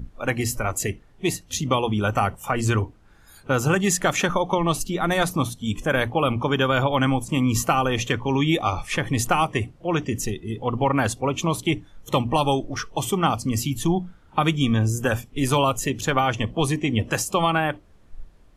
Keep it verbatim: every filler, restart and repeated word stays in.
registraci, viz příbalový leták Pfizeru. Z hlediska všech okolností a nejasností, které kolem covidového onemocnění stále ještě kolují a všechny státy, politici i odborné společnosti v tom plavou už osmnáct měsíců a vidím zde v izolaci převážně pozitivně testované,